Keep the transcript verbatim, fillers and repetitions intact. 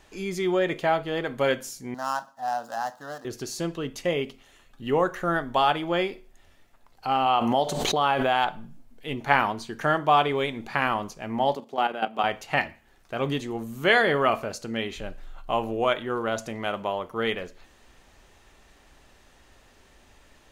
Easy way to calculate it, but it's not as accurate, is to simply take your current body weight, uh, multiply that in pounds, your current body weight in pounds, and multiply that by ten. That'll get you a very rough estimation of what your resting metabolic rate is.